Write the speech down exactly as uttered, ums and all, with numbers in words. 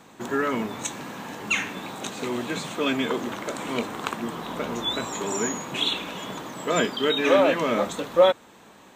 Grown. So we're just filling it up with, pe oh, with, pe with petrol, eh? Right, ready right, when you are. That's the price.